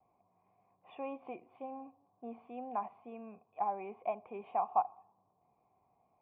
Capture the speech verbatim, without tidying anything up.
Shui Tit Sing Nissim Nassim Adis and Tay Seow Huah